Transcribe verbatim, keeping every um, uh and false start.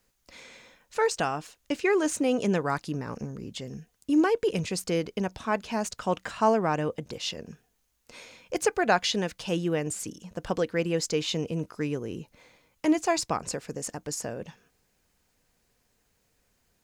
First off, if you're listening in the Rocky Mountain region, you might be interested in a podcast called Colorado Edition. It's a production of K U N C, the public radio station in Greeley, and it's our sponsor for this episode.